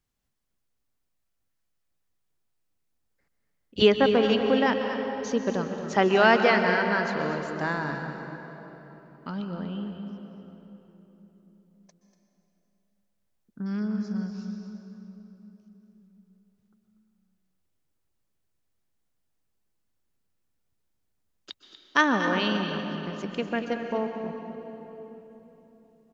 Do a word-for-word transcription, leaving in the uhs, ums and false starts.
Y esa película, sí, perdón, ¿salió allá nada más o está? Ay, güey. Ujú. Ah, bueno, pensé que fue hace poco.